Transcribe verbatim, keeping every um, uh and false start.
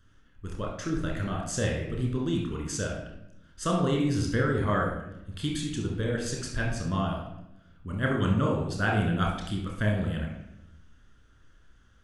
With what truth I cannot say, but he believed what he said. Some ladies is very hard, and keeps you to the bare sixpence a mile, when everyone knows that ain't enough to keep a family in it.